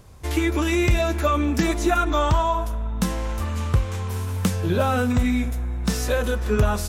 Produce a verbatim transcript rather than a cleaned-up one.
qui brille comme des diamants. La nuit, c'est de place